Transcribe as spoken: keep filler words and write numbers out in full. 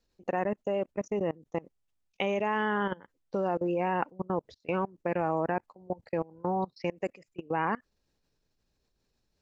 entrar este presidente era todavía una opción, pero ahora como que uno siente que si va,